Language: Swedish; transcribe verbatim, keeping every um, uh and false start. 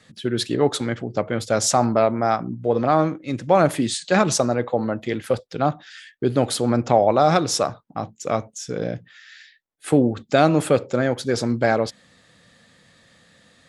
Jag tror du skriver också om i Fotappa just det här samband med både mellan, inte bara den fysiska hälsan när det kommer till fötterna, utan också mentala hälsa. Att, att eh, foten och fötterna är också det som bär oss.